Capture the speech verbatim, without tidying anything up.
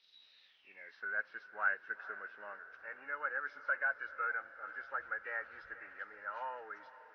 You know, so that's just why it took so much longer. And you know what? Ever since I got this boat, I'm, I'm just like my dad used to be. I mean, I always